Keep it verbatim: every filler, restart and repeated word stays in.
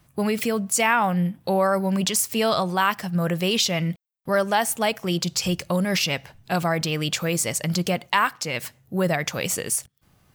When we feel down or when we just feel a lack of motivation, we're less likely to take ownership of our daily choices and to get active with our choices.